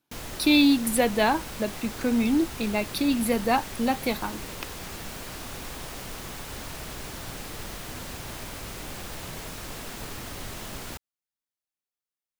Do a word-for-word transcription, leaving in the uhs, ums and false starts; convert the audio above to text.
Queixada la plus commune est la queixada latérale.